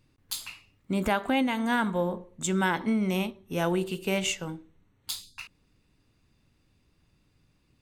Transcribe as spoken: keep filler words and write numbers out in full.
Nitakwenda ng'ambo Jumanne ya wiki kesho.